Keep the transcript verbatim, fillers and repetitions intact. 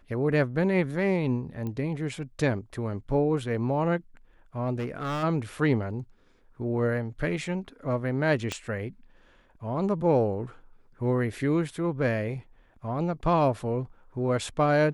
It would have been a vain and dangerous attempt to impose a monarch on the armed freemen, who were impatient of a magistrate, on the bold, who refused to obey, on the powerful, who aspired